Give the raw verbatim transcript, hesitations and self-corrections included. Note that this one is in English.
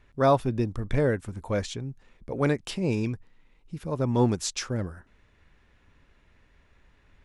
Ralph had been prepared for the question, but when it came, he felt a moment's tremor.